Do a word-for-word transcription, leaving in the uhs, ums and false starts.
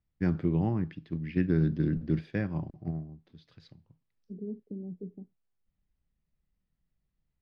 tu es un peu grand et puis tu es obligé de, de- de le faire en, en te stressant, quoi. Exactement, c'est ça.